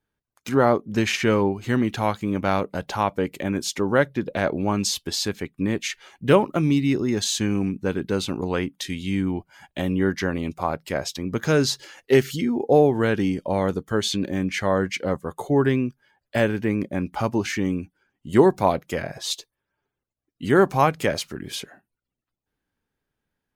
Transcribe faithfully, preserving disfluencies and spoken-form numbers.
throughout this show hear me talking about a topic and it's directed at one specific niche, don't immediately assume that it doesn't relate to you and your journey in podcasting. Because if you already are the person in charge of recording, editing, and publishing your podcast, you're a podcast producer.